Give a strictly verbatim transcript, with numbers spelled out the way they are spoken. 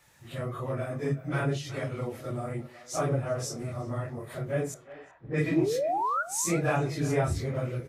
Ciaran Corla, and they managed to get it over the line. Simon Harris and Micheál Martin were convinced. They didn't seem that enthusiastic about it